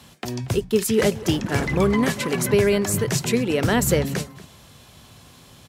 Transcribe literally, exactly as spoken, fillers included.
It gives you a deeper, more natural experience that's truly immersive.